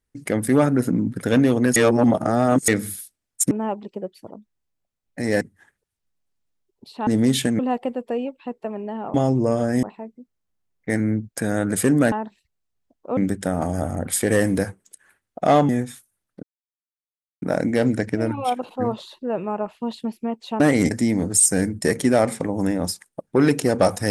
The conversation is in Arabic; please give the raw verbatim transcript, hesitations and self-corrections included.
كان في واحدة بتغني أغنية يا ماما آف. منها قبل كده بصراحة. هي مش عارفة أنيميشن أقولها كده، طيب حتة منها مع أو الله. أو حاجة. كانت آه، لفيلم عارف. قول. بتاع الفيران ده. آه لا جامدة كده، لا أنا ما مش فاكر. اعرفهاش، لا ما اعرفهاش، ما سمعتش عنها. لا هي قديمة بس أنت أكيد عارفة الأغنية أصلا. أقول لك يا بعتها